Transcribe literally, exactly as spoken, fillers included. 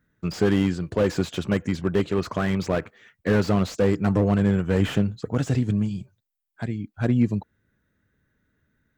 and cities and places just make these ridiculous claims like Arizona State number one in innovation. It's like, what does that even mean? How do you how do you even